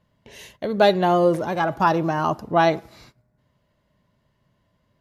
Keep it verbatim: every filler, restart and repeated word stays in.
Everybody knows I got a potty mouth, right?